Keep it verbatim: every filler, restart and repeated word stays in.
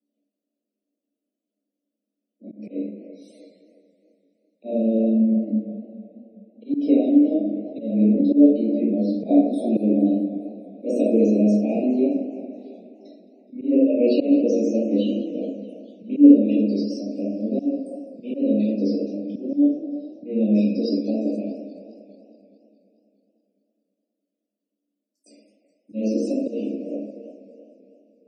Ok. Um, in che anno è venuto il primo sbarco sulla Luna? Questa pure se la sbagli. millenovecentosessantacinque, millenovecentosessantanove, millenovecentosettantuno, millenovecentosettantatré. Nel sessantacinque.